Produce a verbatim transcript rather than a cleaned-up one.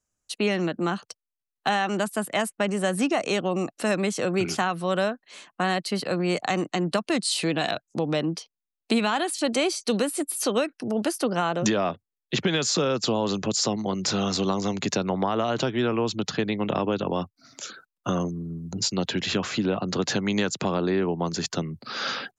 Spielen mitmacht. Ähm, dass das erst bei dieser Siegerehrung für mich irgendwie mhm. klar wurde, war natürlich irgendwie ein, ein doppelt schöner Moment. Wie war das für dich? Du bist jetzt zurück. Wo bist du gerade? Ja, ich bin jetzt äh, zu Hause in Potsdam und äh, so langsam geht der normale Alltag wieder los mit Training und Arbeit, aber ähm, es sind natürlich auch viele andere Termine jetzt parallel, wo man sich dann